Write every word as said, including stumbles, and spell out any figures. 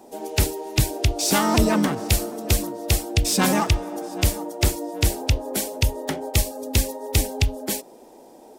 Shaya man, Shaya.